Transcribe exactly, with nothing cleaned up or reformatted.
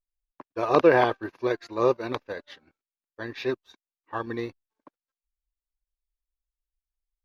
The other half reflects love and affection, friendships, harmony.